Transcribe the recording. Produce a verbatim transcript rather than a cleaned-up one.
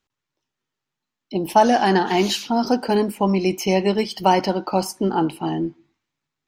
Im Falle einer Einsprache können vor Militärgericht weitere Kosten anfallen.